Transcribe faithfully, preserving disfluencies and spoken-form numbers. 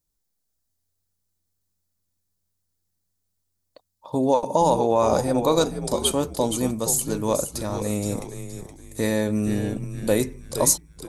هو اه هو هي مجرد ت- شوية تنظيم بس للوقت يعني. أم، بقيت أصحى